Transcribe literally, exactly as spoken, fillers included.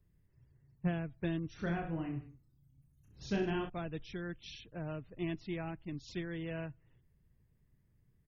have been traveling, sent out by the Church of Antioch in Syria